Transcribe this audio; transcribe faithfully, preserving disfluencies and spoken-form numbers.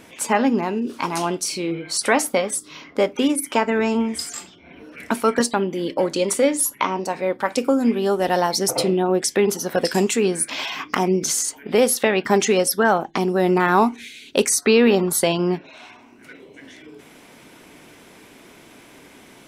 telling them, and I want to stress this, that these gatherings are focused on the audiences and are very practical and real, that allows us to know experiences of other countries and this very country as well. And we're now experiencing